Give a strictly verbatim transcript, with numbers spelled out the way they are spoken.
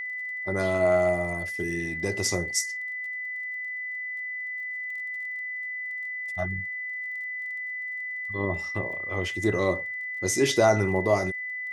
انا في داتا ساينس. اه هو مش كتير اه، بس قشطه يعني الموضوع يعني.